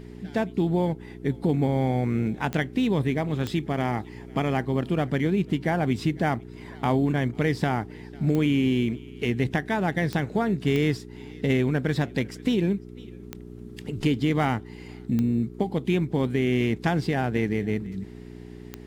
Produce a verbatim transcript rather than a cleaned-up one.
tuvo eh, como atractivos, digamos así, para, para la cobertura periodística, la visita a una empresa muy eh, destacada acá en San Juan, que es eh, una empresa textil que lleva mm, poco tiempo de estancia de, de, de